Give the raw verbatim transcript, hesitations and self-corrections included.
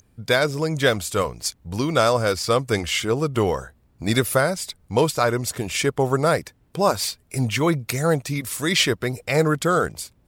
Dazzling gemstones. Blue Nile has something she'll adore. Need it fast? Most items can ship overnight. Plus, enjoy guaranteed free shipping and returns.